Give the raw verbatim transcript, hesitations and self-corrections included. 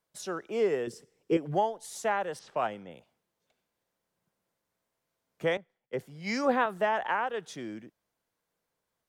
answer is, it won't satisfy me. Okay? If you have that attitude,